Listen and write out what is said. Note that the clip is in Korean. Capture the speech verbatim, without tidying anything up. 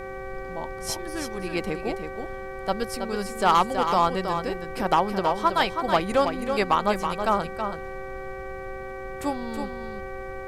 막 심술 부리게 되고, 되고 남자친구는 진짜 아무것도, 아무것도 안 했는데, 안 했는데 그냥 나 혼자 막 화나 있고 막 이런, 이런 게 많아지니까, 많아지니까 좀, 좀